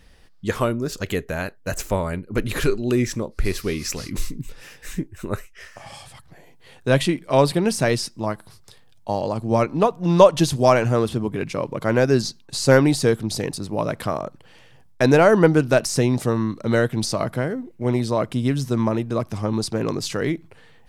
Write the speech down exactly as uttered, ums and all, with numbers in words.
You're homeless. I get that. That's fine. But you could at least not piss where you sleep. like, oh, fuck me. Actually, I was going to say, like, oh, like, why, not, not just why don't homeless people get a job? Like, I know there's so many circumstances why they can't. And then I remembered that scene from American Psycho when he's like, he gives the money to, like, the homeless man on the street.